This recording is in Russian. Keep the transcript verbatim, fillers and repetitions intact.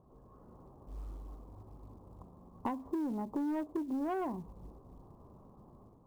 Афина, ты не офигела?